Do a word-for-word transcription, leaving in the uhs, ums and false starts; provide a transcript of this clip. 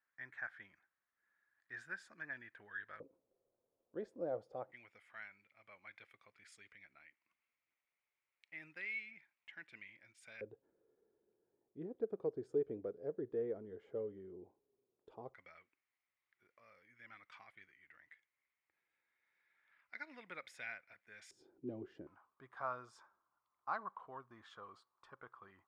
and caffeine. Is this something I need to worry about? Recently I was talking with a friend about my difficulty sleeping at night. And they turned to me and said, "You have difficulty sleeping, but every day on your show you talk about uh, the amount of coffee that you drink." I got a little bit upset at this notion because I record these shows typically